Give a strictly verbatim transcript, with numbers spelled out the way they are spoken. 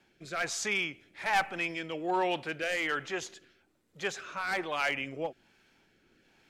I see happening in the world today are just, just highlighting what